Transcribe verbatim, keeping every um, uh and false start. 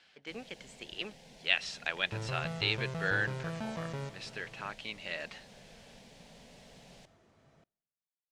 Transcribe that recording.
I didn't get to see. Yes, I went and saw David Byrne perform, Mister Talking Head.